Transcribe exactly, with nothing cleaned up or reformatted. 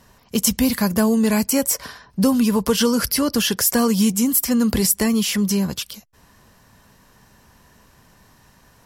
И теперь, когда умер отец, дом его пожилых тетушек стал единственным пристанищем девочки.